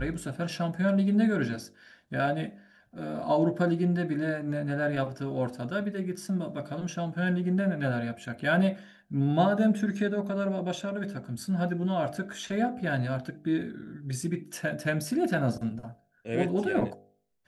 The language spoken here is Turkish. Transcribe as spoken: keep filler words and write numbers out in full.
Bu sefer Şampiyonlar Ligi'nde göreceğiz. Yani e, Avrupa Ligi'nde bile ne, neler yaptığı ortada. Bir de gitsin bakalım Şampiyonlar Ligi'nde ne, neler yapacak. Yani madem Türkiye'de o kadar başarılı bir takımsın, hadi bunu artık şey yap yani artık bir bizi bir te- temsil et en azından. O, o Evet da yani yok.